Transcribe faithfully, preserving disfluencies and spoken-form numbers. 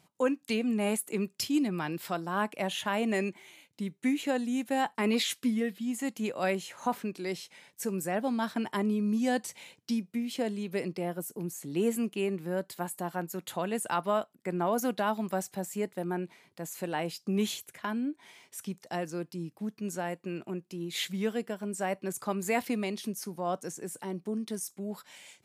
und demnächst im Thienemann Verlag erscheinen. Die Bücherliebe, eine Spielwiese, die euch hoffentlich zum Selbermachen animiert. Die Bücherliebe, in der es ums Lesen gehen wird, was daran so toll ist, aber genauso darum, was passiert, wenn man das vielleicht nicht kann. Es gibt also die guten Seiten und die schwierigeren Seiten. Es kommen sehr viele Menschen zu Wort. Es ist ein buntes Buch,